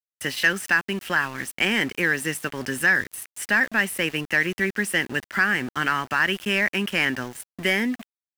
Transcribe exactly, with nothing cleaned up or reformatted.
to show-stopping flowers and irresistible desserts, start by saving thirty-three percent with Prime on all body care and candles. Then,